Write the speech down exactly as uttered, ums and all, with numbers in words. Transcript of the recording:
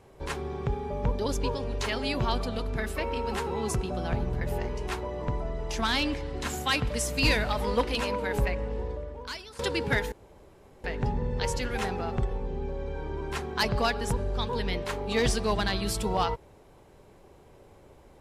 Those people who tell you how to look perfect, even those people are imperfect. Trying to fight this fear of looking imperfect. I used to be perfect. I still remember. I got this compliment years ago when I used to walk.